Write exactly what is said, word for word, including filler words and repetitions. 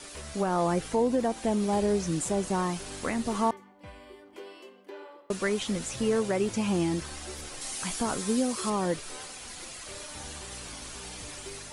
Well, I folded up them letters and says I, Grandpa, celebration is here ready to hand. I thought real hard.